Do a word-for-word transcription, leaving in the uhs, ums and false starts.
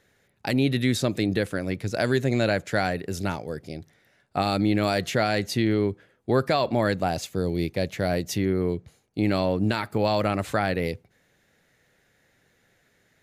I need to do something differently because everything that I've tried is not working. Um, you know, I try to work out more. It lasts for a week. I try to, you know, not go out on a Friday.